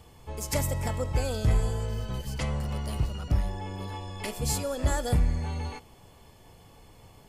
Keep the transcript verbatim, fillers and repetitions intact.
It's just a couple things, just a couple things on my brain. If it's you, another.